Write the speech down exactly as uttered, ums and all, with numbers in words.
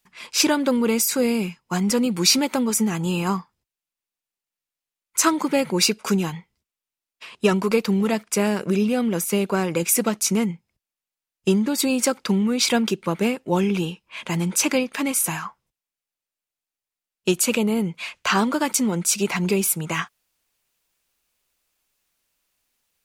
실험동물의 수에 완전히 무심했던 것은 아니에요. 천구백오십구 년, 영국의 동물학자 윌리엄 러셀과 렉스 버치는 인도주의적 동물 실험 기법의 원리라는 책을 펴냈어요. 이 책에는 다음과 같은 원칙이 담겨 있습니다.